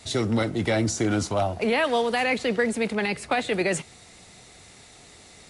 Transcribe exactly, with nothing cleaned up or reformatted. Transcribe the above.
Children won't be going soon as well. Yeah, well, that actually brings me to my next question, because